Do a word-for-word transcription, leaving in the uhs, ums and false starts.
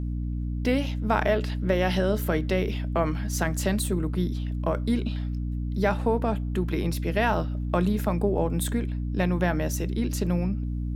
Det var alt, hvad jeg havde for i dag om sankthanspsykologi og ild. Jeg håber, du blev inspireret, og lige for en god ordens skyld, lad nu være med at sætte ild til nogen